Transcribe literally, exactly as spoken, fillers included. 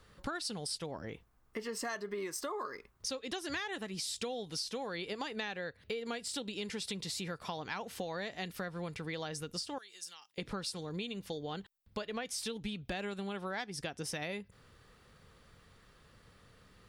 personal story. It just had to be a story. So it doesn't matter that he stole the story. It might matter. It might still be interesting to see her call him out for it and for everyone to realize that the story is not a personal or meaningful one, but it might still be better than whatever Abby's got to say.